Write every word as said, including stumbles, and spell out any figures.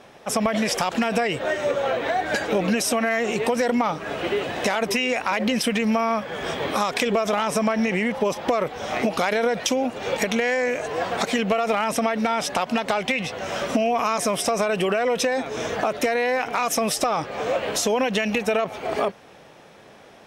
સમાજની સ્થાપના થઈ ઓગણીસો ને એકોતેરમાં ત્યારથી આજ દિન સુધીમાં અખિલ ભારત રાણા સમાજની વિવિધ પોસ્ટ પર હું કાર્યરત છું। એટલે અખિલ ભારત રાણા સમાજના સ્થાપના કાળથી જ હું આ સંસ્થા સાથે જોડાયેલો છે। અત્યારે આ સંસ્થા સુવર્ણ જયંતિ તરફ